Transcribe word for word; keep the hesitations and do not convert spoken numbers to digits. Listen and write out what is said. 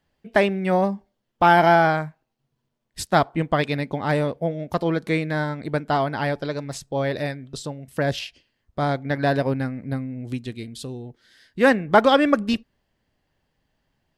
time nyo para stop yung pakikinig kung ayaw, kung katulad kayo ng ibang tao na ayaw talaga ma-spoil and gustong fresh pag naglalaro ng ng video game. So, yun, bago kami mag-deep